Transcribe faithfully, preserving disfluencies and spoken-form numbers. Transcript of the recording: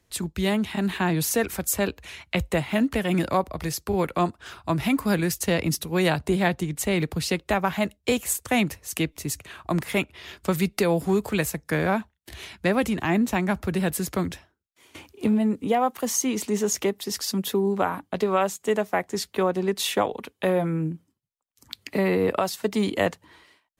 Tu Biang, han har jo selv fortalt, at da han blev ringet op og blev spurgt om, om han kunne have lyst til at instruere det her digitale projekt, der var han ekstremt skeptisk omkring, hvorvidt det overhovedet kunne lade sig gøre. Hvad var dine egne tanker på det her tidspunkt? Jamen, jeg var præcis lige så skeptisk, som Tue var, og det var også det, der faktisk gjorde det lidt sjovt. Øhm, øh, også fordi, at